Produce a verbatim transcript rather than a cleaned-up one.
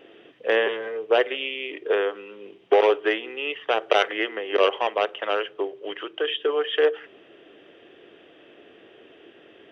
ولی بازه‌ای نیست و بقیه معیارها هم باید کنارش به وجود داشته باشه.